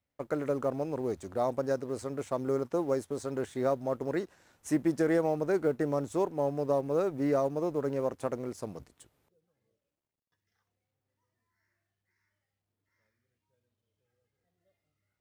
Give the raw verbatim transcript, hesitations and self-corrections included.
കല്ലിടൽ കർമ്മം നിർവഹിച്ചു. ഗ്രാമപഞ്ചായത്ത് president Shamlulath, vice president Shihab Mattumuri, C P ചെറിയ Muhammad, K T Mansoor, Muhammad Ahmed, V Ahmed തുടങ്ങിയവർ ചടങ്ങിൽ സംബന്ധിച്ചു.